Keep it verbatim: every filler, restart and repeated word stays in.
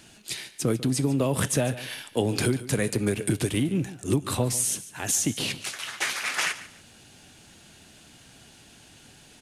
zweitausendachtzehn. Und heute reden wir über ihn, Lukas Hässig.